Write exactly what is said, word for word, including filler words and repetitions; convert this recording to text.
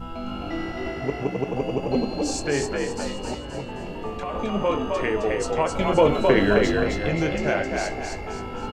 Stay talking about tables, talking about figures in the text.